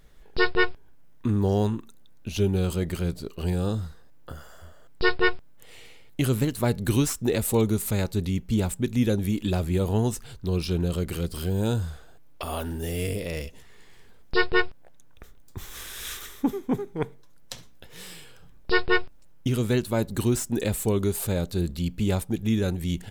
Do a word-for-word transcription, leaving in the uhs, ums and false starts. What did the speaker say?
Non, je ne regrette rien. Ihre weltweit größten Erfolge feierte die Piaf mit Liedern wie La Violence, Non, je ne regrette rien. Oh nee, ey. Ihre weltweit größten Erfolge feierte die Piaf mit Liedern wie